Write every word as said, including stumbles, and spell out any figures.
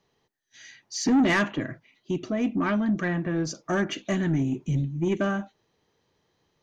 Soon after, he played Marlon Brando's arch-enemy in Viva!